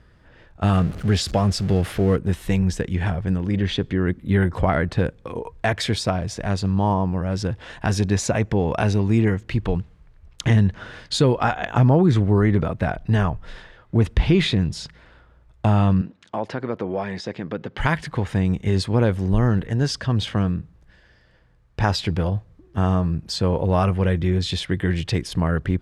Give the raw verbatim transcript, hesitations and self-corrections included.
um, responsible for the things that you have and the leadership you're you're required to exercise as a mom or as a as a disciple, as a leader of people. And so I, I'm always worried about that. Now, with patience, um, I'll talk about the why in a second, but the practical thing is what I've learned, and this comes from Pastor Bill. Um, so a lot of what I do is just regurgitate smarter people.